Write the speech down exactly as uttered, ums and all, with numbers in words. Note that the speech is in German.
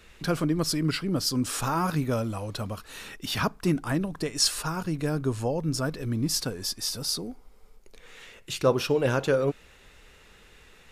Teil von dem, was du eben beschrieben hast, so ein fahriger Lauterbach. Ich habe den Eindruck, der ist fahriger geworden, seit er Minister ist. Ist das so? Ich glaube schon, er hat ja irgendwie